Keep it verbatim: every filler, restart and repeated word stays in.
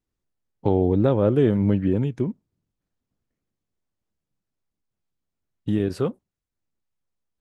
Hola, vale, muy bien, ¿y tú? ¿Y eso?